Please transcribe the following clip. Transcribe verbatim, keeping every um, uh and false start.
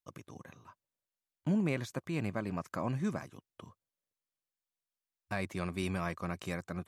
pituudella. Mun mielestä pieni välimatka on hyvä juttu. Äiti on viime aikoina kiertänyt